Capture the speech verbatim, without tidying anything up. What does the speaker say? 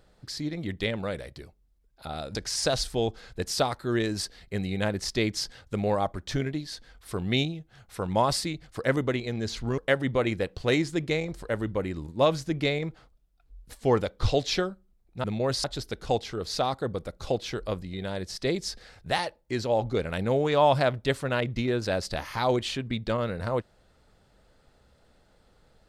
Succeeding? You're damn right I do. Uh, successful that soccer is in the United States, the more opportunities for me, for Mossy, for everybody in this room, everybody that plays the game, for everybody who loves the game, for the culture, not the more not just the culture of soccer, but the culture of the United States. That is all good. And I know we all have different ideas as to how it should be done and how it